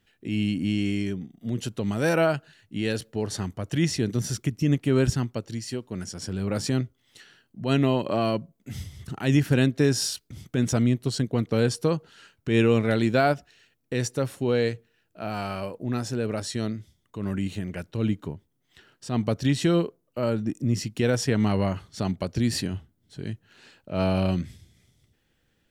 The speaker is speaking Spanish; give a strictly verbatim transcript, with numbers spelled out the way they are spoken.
y, y mucho tomadera y es por San Patricio. Entonces, ¿qué tiene que ver San Patricio con esa celebración? Bueno, uh, hay diferentes pensamientos en cuanto a esto, pero en realidad esta fue uh, una celebración con origen católico. San Patricio uh, ni siquiera se llamaba San Patricio, ¿sí? Uh,